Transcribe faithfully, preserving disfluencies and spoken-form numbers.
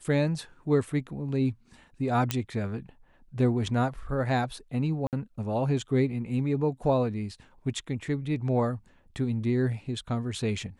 friends who were frequently the objects of it, there was not perhaps any one of all his great and amiable qualities which contributed more to endear his conversation.